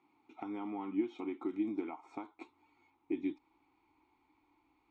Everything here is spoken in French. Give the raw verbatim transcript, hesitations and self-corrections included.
a néanmoins lieu sur les collines de l'Arfak et du